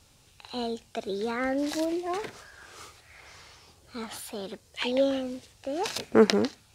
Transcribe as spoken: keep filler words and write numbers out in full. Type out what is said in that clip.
el triángulo, la serpiente. Uh-huh.